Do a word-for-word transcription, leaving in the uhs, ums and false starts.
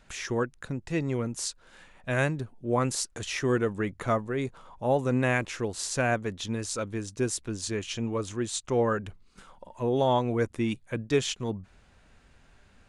short continuance, and, once assured of recovery, all the natural savageness of his disposition was restored, along with the additional